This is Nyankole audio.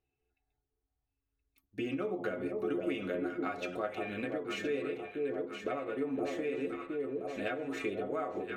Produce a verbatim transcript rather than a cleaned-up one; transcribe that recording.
baine obugabe burikwingana aha kikwatiraine n'ebyobushwere baba bari omu bushwere naye abo obushwere bwabo